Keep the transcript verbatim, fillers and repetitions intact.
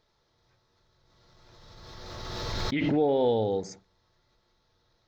equals